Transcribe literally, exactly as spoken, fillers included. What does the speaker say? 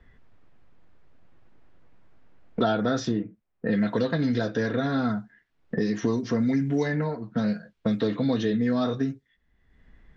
La verdad, sí. Eh, me acuerdo que en Inglaterra eh, fue, fue muy bueno, eh, tanto él como Jamie Vardy